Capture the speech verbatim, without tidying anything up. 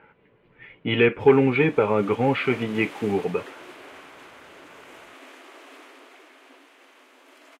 Il est prolongé par un grand cheviller courbe.